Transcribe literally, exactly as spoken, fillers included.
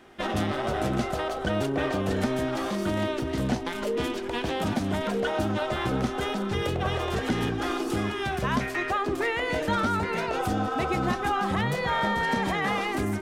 African rhythms, make you clap your hands.